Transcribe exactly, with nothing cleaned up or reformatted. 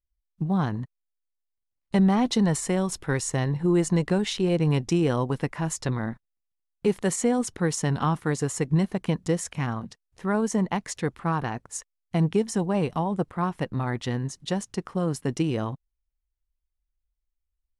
one. Imagine a salesperson who is negotiating a deal with a customer. If the salesperson offers a significant discount, throws in extra products, and gives away all the profit margins just to close the deal,